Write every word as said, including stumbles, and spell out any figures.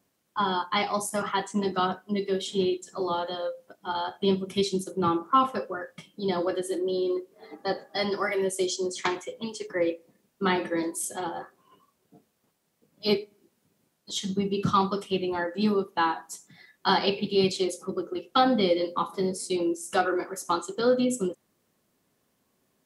Uh, I also had to nego negotiate a lot of uh, the implications of nonprofit work. You know, what does it mean that an organization is trying to integrate migrants? Uh, it should we be complicating our view of that? Uh, A P D H A is publicly funded and often assumes government responsibilities when